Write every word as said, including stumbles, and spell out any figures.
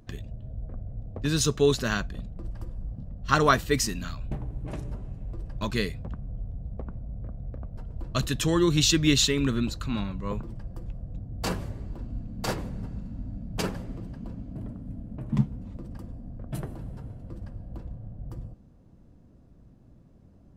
This is supposed to happen. How do I fix it now? Okay. A tutorial, he should be ashamed of him. Come on, bro.